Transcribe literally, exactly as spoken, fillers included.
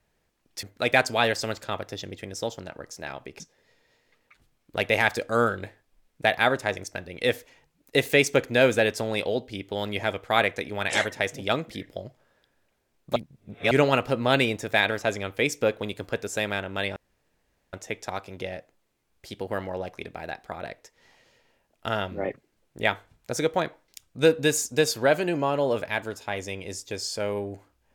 to, like, that's why there's so much competition between the social networks now, because like they have to earn that advertising spending. If if Facebook knows that it's only old people and you have a product that you want to advertise to young people, like, you don't want to put money into advertising on Facebook when you can put the same amount of money on, on TikTok and get people who are more likely to buy that product. Um, right. Yeah, that's a good point. The this this revenue model of advertising is just so